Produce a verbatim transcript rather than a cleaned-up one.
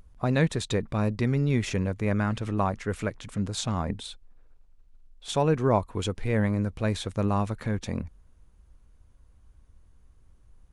I noticed it by a diminution of the amount of light reflected from the sides. Solid rock was appearing in the place of the lava coating.